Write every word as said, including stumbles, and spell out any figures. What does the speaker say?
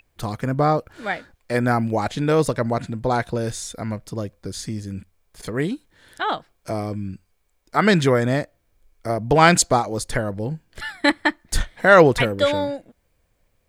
talking about. Right. And I'm watching those. Like I'm watching The Blacklist. I'm up to like the season three. Oh. Um, I'm enjoying it. Uh, Blind Spot was terrible. terrible, terrible I don't show.